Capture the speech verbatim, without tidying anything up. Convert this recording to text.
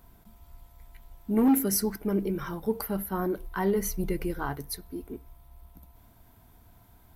Nun versucht man im Hauruck-Verfahren alles wieder gerade zu biegen.